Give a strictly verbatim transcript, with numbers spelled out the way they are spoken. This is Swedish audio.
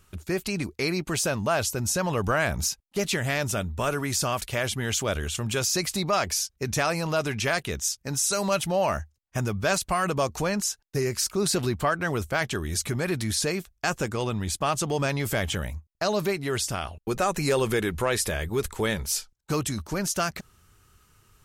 fifty to eighty percent less than similar brands. Get your hands on buttery soft cashmere sweaters from just sixty bucks, Italian leather jackets, and so much more. And the best part about Quince, they exclusively partner with factories committed to safe, ethical, and responsible manufacturing. Elevate your style without the elevated price tag with Quince. Go to quince dot com.